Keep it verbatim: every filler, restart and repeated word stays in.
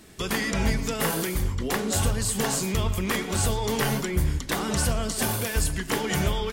But it means nothing. Once, twice was enough and it was all in vain. Time starts to pass before you know it.